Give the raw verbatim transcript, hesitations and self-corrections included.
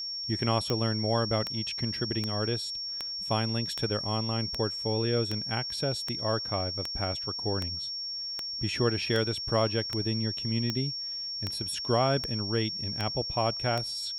You can also learn more about each contributing artist, find links to their online portfolios, and access the archive of past recordings. Be sure to share this project within your community and subscribe and rate in Apple Podcasts,